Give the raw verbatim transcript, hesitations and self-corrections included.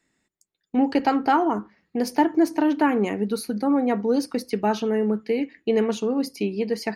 Муки Тантала - нестерпне страждання від усвідомлення близькості бажаної мети і неможливості її досягти.